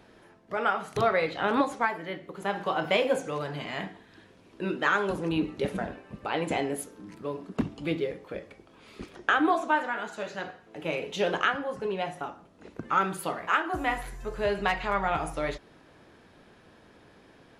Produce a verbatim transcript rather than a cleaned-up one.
run out of storage. And I'm not surprised I did because I've got a Vegas vlog on here. The angle's gonna be different, but I need to end this vlog video quick. I'm not surprised I ran out of storage. Okay, do you know the angle's gonna be messed up? I'm sorry. The angle's messed because my camera ran out of storage.